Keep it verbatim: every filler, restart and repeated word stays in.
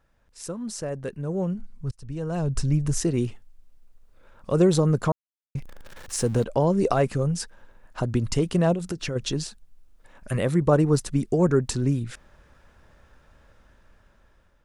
Some said that no one was to be allowed to leave the city. Others, on the contrary, said that all the icons had been taken out of the churches and everybody was to be ordered to leave.